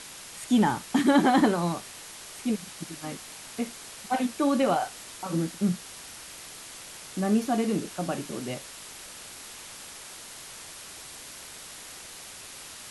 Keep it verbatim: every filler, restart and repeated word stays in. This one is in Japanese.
きな、あの、好きな人じゃない。え、バリ島では、あ、ごめんなさい。うん。何されるんですか、バリ島で。